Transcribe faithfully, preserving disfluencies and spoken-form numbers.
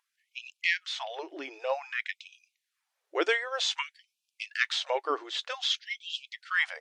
and absolutely no nicotine. Whether you're a smoker, an ex-smoker who still struggles with the craving,